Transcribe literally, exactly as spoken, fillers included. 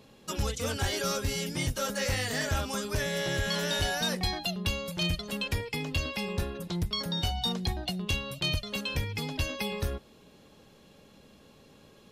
Mucho Nairobi, minto te guerrera muy güey.